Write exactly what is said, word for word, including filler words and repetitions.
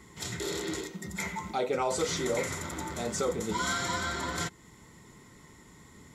I can also shield, and so can he.